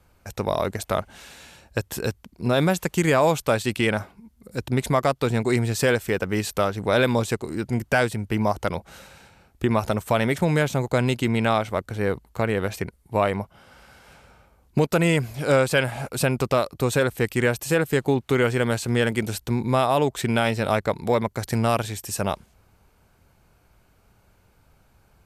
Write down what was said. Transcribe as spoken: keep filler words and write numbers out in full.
Että vaan oikeastaan, että, että, no en mä sitä kirjaa ostaisi ikinä, että miksi mä katsoisin jonkun ihmisen selfieitä viisisataa sivua, ellei mä olisi jotenkin täysin pimahtanut, pimahtanut fani. Miksi mun mielestä on koko ajan Nicki Minaj, vaikka se Kanye Westin vaimo. Mutta niin, sen, sen tota, tuo selfie-kirja, sitten selfie-kulttuuri on siinä mielessä mielenkiintoista, että mä aluksi näin sen aika voimakkaasti narsistisena